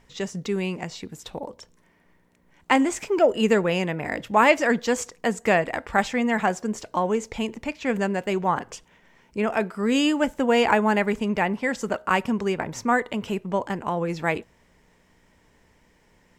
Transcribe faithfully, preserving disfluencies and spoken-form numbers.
just doing as she was told. And this can go either way in a marriage. Wives are just as good at pressuring their husbands to always paint the picture of them that they want. You know, agree with the way I want everything done here so that I can believe I'm smart and capable and always right.